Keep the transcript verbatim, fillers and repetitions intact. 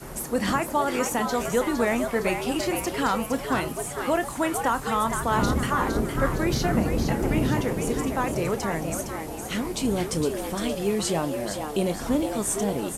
With high-quality essentials you'll be wearing for vacations to come with Quince. Go to quince.com slash pack for free shipping and three sixty-five day returns. How would you like to look five years younger? In a clinical study,